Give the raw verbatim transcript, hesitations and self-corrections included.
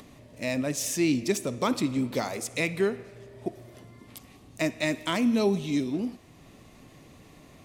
And let's see, just a bunch of you guys. Edgar, who, and, and I know you.